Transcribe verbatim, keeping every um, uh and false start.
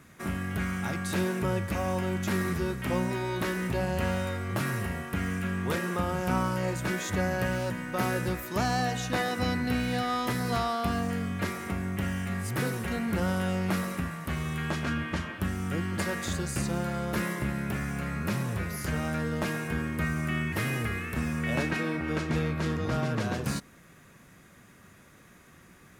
I turn my collar to the cold and damp when my eyes were stabbed by the flash of a neon light. Split the night and touch the sound of silence, and in the naked light I